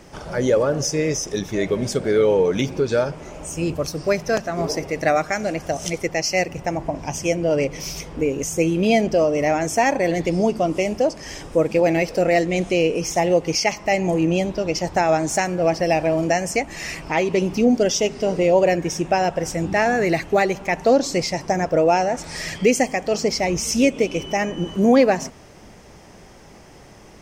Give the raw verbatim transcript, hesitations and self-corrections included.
¿Hay avances? ¿El fideicomiso quedó listo ya? Sí, por supuesto, estamos este, trabajando en, esta, en este taller que estamos haciendo de, de seguimiento del avanzar, realmente muy contentos, porque bueno, esto realmente es algo que ya está en movimiento, que ya está avanzando, vaya la redundancia. Hay veintiún proyectos de obra anticipada presentada, de las cuales catorce ya están aprobadas. De esas catorce ya hay siete que están nuevas,